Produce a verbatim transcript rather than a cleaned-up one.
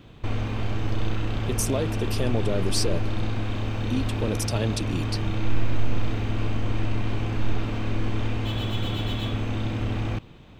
It's like the camel driver said, eat when it's time to eat.